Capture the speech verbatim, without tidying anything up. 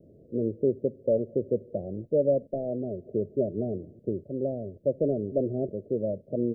หนึ่งสี่สิบสองสี่สิบสามเจ้าว่าตาไม่เขียดหยาดน้ำสี่ทำลายเพราะฉะนั้นปัญหาก็คือว่าคัน